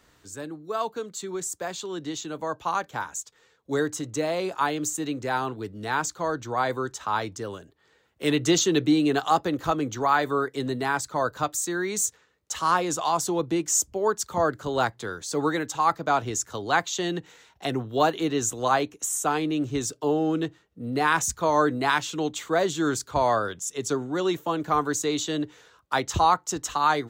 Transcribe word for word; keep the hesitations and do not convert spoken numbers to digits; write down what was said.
And welcome to a special edition of our podcast, where today I am sitting down with NASCAR driver Ty Dillon. In addition to being an up-and-coming driver in the NASCAR Cup Series, Ty is also a big sports card collector. So we're going to talk about his collection and what it is like signing his own NASCAR National Treasures cards. It's a really fun conversation. I talked to Ty